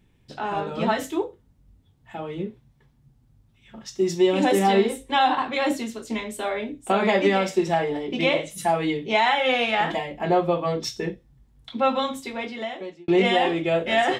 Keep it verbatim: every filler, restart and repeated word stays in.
Uh, wie heißt du? How are you? Wie heißt du? Wie heißt du? How are you? No, wie heißt du is what's your name, sorry. sorry. Okay, wie heißt du is how are you? Wie geht's? How are you? Yeah, yeah, yeah. Okay, I know wo wohnst du? Wo wohnst du? Where do you live? Where do you live? Yeah. There we go. Yeah.